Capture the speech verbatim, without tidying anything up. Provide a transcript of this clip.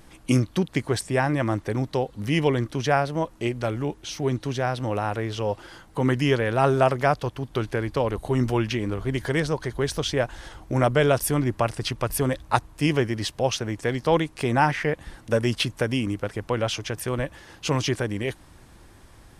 in tutti questi anni ha mantenuto vivo l'entusiasmo e dal suo entusiasmo l'ha reso, come dire, l'ha allargato a tutto il territorio, coinvolgendolo. Quindi credo che questo sia una bella azione di partecipazione attiva e di risposta dei territori che nasce da dei cittadini, perché poi l'associazione sono cittadini.